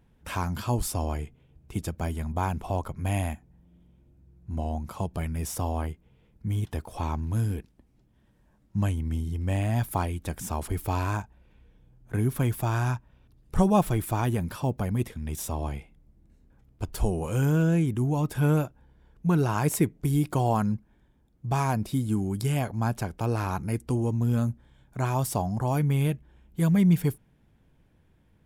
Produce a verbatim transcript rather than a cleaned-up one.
ทางเข้าซอยที่จะไปยังบ้านพ่อกับแม่มองเข้าไปในซอยมีแต่ความมืดไม่มีแม้ไฟจากเสาไฟฟ้าหรือไฟฟ้าเพราะว่าไฟฟ้ายังเข้าไปไม่ถึงในซอยปะโถเอ้ยดูเอาเถอะเมื่อหลายสิบปีก่อนบ้านที่อยู่แยกมาจากตลาดในตัวเมืองราวสองร้อยเมตรยังไม่มีไฟ